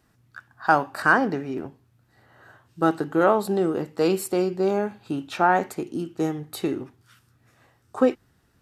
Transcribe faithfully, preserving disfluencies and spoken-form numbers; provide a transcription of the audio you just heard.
How kind of you. But the girls knew if they stayed there, he'd try to eat them too. Quick,